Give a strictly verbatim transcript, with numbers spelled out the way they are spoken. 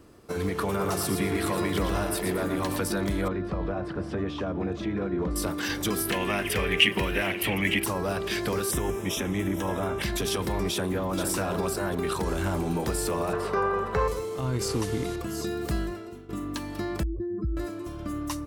میکنم از سودی میخوابی راحت میبری حافظه میاری طاقت قصه شبونه چی داری واسم جز داوت تاریکی با درد تو میگی تابت داره صبح میشه میری واقعا چشا وا میشن یا آن سرما زنگ میخوره همون موقع ساعت آی سوبی